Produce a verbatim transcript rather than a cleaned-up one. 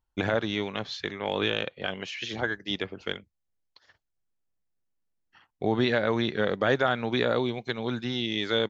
الهري ونفس المواضيع، يعني مش فيش حاجة جديدة في الفيلم. وبيئة قوي، بعيدة عن انه بيئة قوي، ممكن نقول دي زي